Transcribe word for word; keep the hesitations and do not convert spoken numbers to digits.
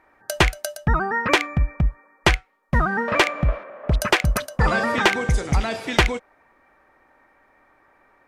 And I feel good tonight. And I feel good.